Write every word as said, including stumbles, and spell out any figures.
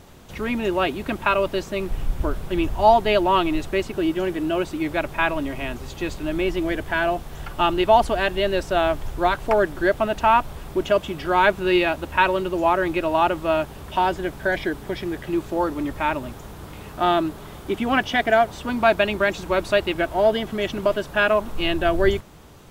extremely light. You can paddle with this thing for, I mean, all day long, and it's basically, you don't even notice that you've got a paddle in your hands. It's just an amazing way to paddle. Um, they've also added in this uh, rock forward grip on the top, which helps you drive the, uh, the paddle into the water and get a lot of uh, positive pressure pushing the canoe forward when you're paddling. Um, if you want to check it out, swing by Bending Branch's website. They've got all the information about this paddle and uh, where you